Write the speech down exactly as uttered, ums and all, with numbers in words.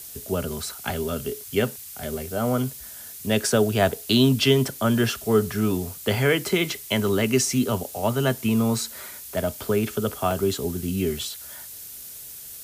recuerdos. I love it. Yep, I like that one. Next up, we have Agent underscore Drew. The heritage and the legacy of all the Latinos that have played for the Padres over the years.